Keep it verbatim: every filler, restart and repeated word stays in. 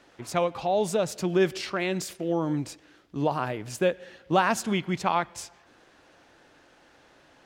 It's how it calls us to live transformed lives. That last week we talked